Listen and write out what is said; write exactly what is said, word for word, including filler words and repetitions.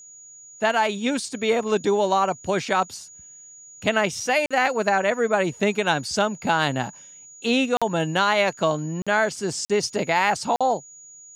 that I used to be able to do a lot of push-ups? Can I say that without everybody thinking I'm some kind of egomaniacal, narcissistic asshole?